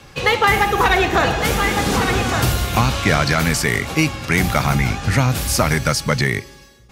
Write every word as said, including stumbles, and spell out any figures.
नहीं पड़ेगा तुम्हारा ये घर, नहीं पड़ेगा तुम्हारा ये घर। आपके आ जाने से एक प्रेम कहानी रात साढ़े दस बजे।